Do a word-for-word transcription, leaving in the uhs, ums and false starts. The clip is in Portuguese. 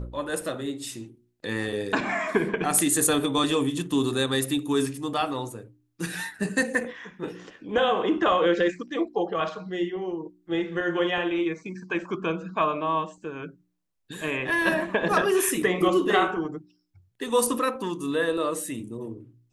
honestamente, é, assim, você sabe que eu gosto de ouvir de tudo, né? Mas tem coisa que não dá, não, Zé. Não, então, eu já escutei um pouco, eu acho meio, meio vergonha alheia, assim, que você tá escutando, você fala, nossa, é, É, não, mas assim, tem tudo gosto pra bem. tudo. Tem gosto pra tudo, né? Não, assim, não.